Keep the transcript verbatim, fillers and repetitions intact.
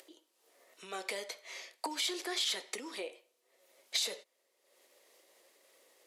मगध कौशल का शत्रु है।